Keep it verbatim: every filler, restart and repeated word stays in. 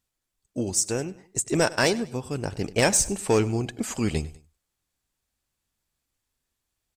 Ostern ist immer eine Woche nach dem ersten Vollmond im Frühling.